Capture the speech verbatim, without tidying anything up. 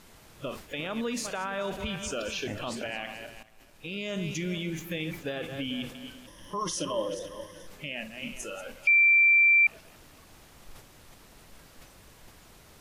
the family-style pizza should come back? And do you think that the personal pan pizza